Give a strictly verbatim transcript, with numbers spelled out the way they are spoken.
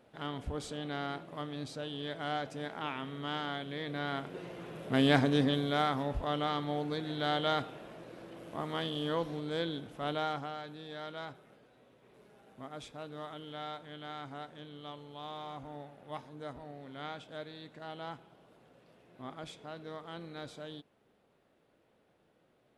أنفسنا ومن سيئات أعمالنا، من يهده الله فلا مضل له ومن يضلل فلا هادي له، وأشهد أن لا إله إلا الله وحده لا شريك له، وأشهد أن سيدنا